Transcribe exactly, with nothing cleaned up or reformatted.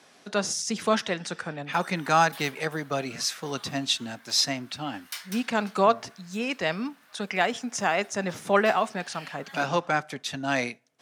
das sich vorstellen zu können. How can God give everybody his full attention at the same time? Wie kann Gott jedem zur gleichen Zeit seine volle Aufmerksamkeit geben? I hope after tonight